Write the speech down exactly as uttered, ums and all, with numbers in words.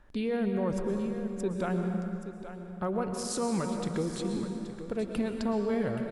Dear Northwind, the diamond, I want so much to go to, but I can't tell where.